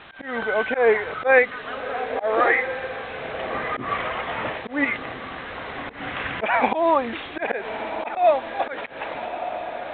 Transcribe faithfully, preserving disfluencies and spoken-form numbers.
Okay, thanks. All right. Sweet. Holy shit. Oh, fuck.